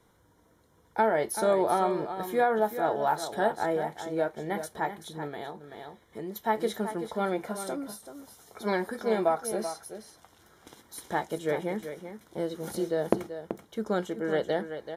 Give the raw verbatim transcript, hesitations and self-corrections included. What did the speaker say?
Alright, so, um, a few hours after that last cut, I actually got the next package in the mail. And this package comes from Konami Customs. So I'm going to quickly unbox this. This package right here. As you can see, the two clone troopers right there.